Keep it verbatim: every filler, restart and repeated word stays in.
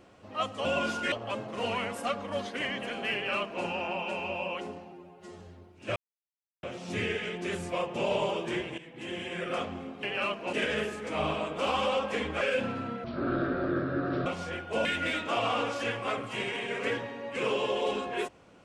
Окошки откроем сокрушительный огонь. Для защиты свободы и мира есть гранаты, наши боги, наши банкиры,